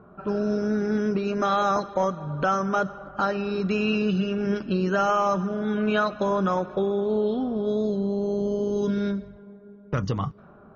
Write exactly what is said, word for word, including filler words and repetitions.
بما قدمت أيديهم إذا هم يقنطون। तर्जमा,